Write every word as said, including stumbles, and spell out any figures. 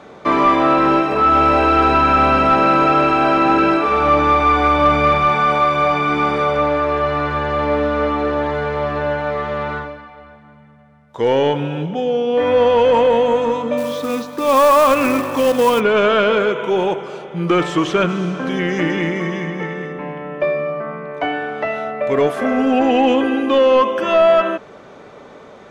Con vos es tal como el eco de su sentir, profundo canto.